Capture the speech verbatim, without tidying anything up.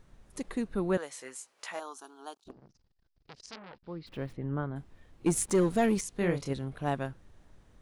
Mister Cooper Willis's Tales and Legends, if somewhat boisterous in manner, is still very spirited and clever.